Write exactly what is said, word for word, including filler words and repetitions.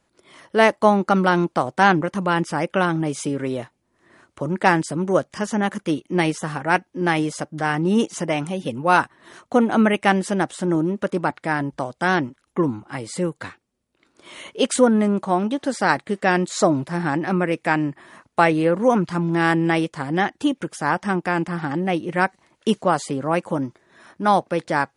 และกองกำลังต่อต้านรัฐบาลสายกลางในซีเรียผลการสำรวจทัศนคติในสหรัฐในสัปดาห์นี้แสดงให้เห็นว่าคนอเมริกันสนับสนุนปฏิบัติการต่อต้านกลุ่มไอซิลค่ะอีกส่วนหนึ่งของยุทธศาสตร์คือการส่งทหารอเมริกันไปร่วมทำงานในฐานะที่ปรึกษาทางการทหารในอิรักอีกกว่าสี่ร้อยคนนอกไปจาก